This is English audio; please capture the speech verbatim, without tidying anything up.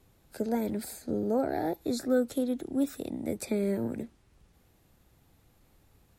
Glen Flora is located within the town.